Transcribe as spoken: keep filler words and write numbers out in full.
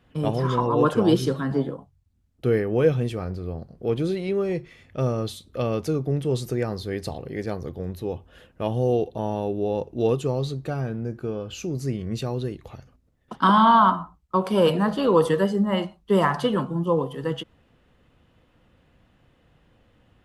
哎，然后呢，太好了，我特别喜我主要是欢这种。对我也很喜欢这种，我就是因为呃是呃这个工作是这个样子，所以找了一个这样子的工作。然后呃我我主要是干那个数字营销这一块的。啊。OK，那这个我觉得现在对呀，这种工作我觉得这